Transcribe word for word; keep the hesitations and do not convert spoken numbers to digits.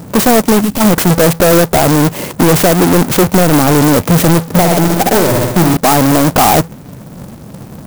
kun sä oot niin kahdeksantoista ja jotain, niin, niin jos sä oot niin suht normaali, niin ethän se nyt välttämättä ole ylipainoinkaan.